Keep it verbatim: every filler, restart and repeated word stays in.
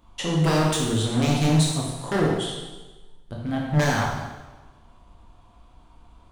Shall bow to those meetings, of course, but not now.